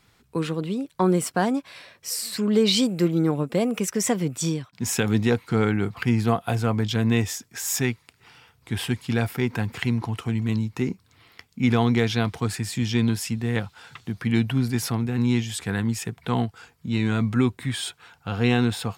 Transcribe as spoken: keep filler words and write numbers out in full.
aujourd'hui, en Espagne, sous l'égide de l'Union européenne. Qu'est-ce que ça veut dire ? Ça veut dire que le président azerbaïdjanais sait que ce qu'il a fait est un crime contre l'humanité. Il a engagé un processus génocidaire depuis le douze décembre dernier jusqu'à la mi-septembre. Il y a eu un blocus, rien ne, sort,